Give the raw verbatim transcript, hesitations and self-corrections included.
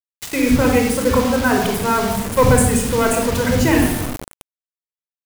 Ty prawie sobie komplementy, znam w obecnej sytuacji to trochę ciężko.